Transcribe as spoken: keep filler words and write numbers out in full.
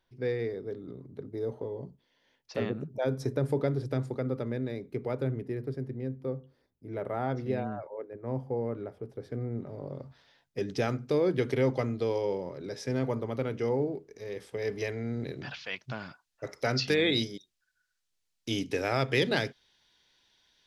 de- del, del videojuego. Sí, Tal vez se está, se está enfocando, se está enfocando también en que pueda transmitir estos sentimientos y la rabia sí, o el enojo, la frustración o el llanto. Yo creo cuando la escena cuando matan a Joe eh, fue bien perfecta. impactante Sí, y, y te daba pena.